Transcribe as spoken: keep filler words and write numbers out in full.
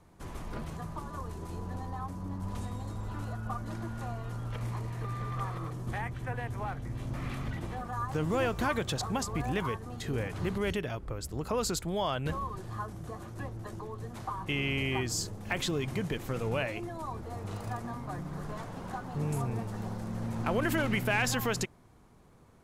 The following is an announcement from the Ministry of Public Affairs and Social Violence. Excellent work. The royal cargo chest must be delivered to a liberated outpost. The closest one is actually a good bit further away. Hmm. I wonder if it would be faster for us to